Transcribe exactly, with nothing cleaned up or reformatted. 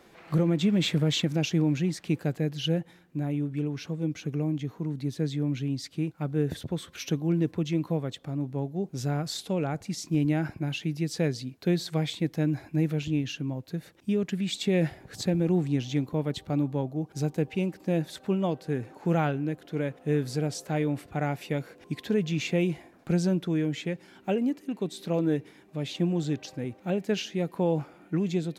Gromadzimy się właśnie w naszej łomżyńskiej katedrze na jubileuszowym przeglądzie chórów diecezji łomżyńskiej, aby w sposób szczególny podziękować Panu Bogu za sto lat istnienia naszej diecezji. To jest właśnie ten najważniejszy motyw i oczywiście chcemy również dziękować Panu Bogu za te piękne wspólnoty chóralne, które wzrastają w parafiach i które dzisiaj prezentują się, ale nie tylko od strony właśnie muzycznej, ale też jako ludzie z